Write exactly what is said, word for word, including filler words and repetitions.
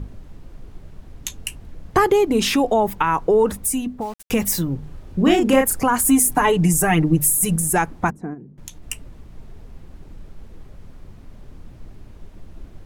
Tade dey show off our old teapot kettle wey get classy style design with zigzag pattern.